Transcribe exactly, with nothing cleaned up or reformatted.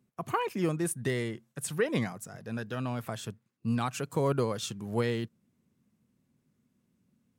apparently on this day, it's raining outside, and I don't know if I should not record or I should wait.